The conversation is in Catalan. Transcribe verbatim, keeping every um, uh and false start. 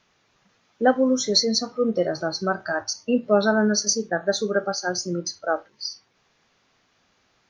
L'evolució sense fronteres dels mercats imposa la necessitat de sobrepassar els límits propis.